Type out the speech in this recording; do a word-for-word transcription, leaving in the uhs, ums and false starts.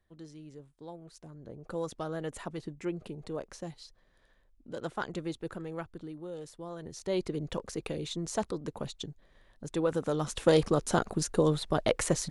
disease of long standing caused by Leonard's habit of drinking to excess, that the fact of his becoming rapidly worse while in a state of intoxication settled the question as to whether the last fatal attack was caused by excessive